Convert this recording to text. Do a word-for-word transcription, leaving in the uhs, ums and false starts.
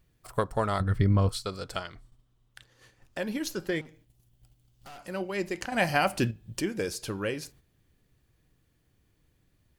for pornography most of the time. And here's the thing. Uh, in a way, they kind of have to do this to raise